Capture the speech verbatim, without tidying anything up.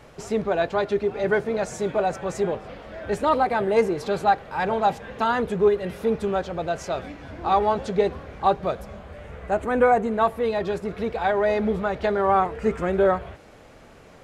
Simple. I try to keep everything as simple as possible. It's not like I'm lazy, it's just like I don't have time to go in and think too much about that stuff. I want to get output. That render, I did nothing, I just did click array, move my camera, click render.